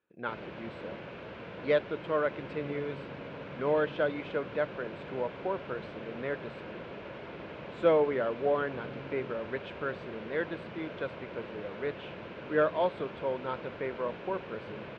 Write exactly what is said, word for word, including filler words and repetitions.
not to do so. Yet the Torah continues, nor shall you show deference to a poor person in their dispute. So we are warned not to favor a rich person in their dispute just because they are rich. We are also told not to favor a poor person